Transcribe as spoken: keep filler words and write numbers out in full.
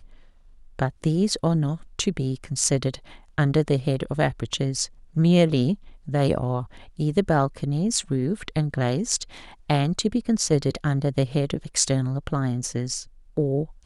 But these are not to be considered under the head of apertures. Merely they are either balconies, roofed and glazed, and to be considered under the head of external appliances, or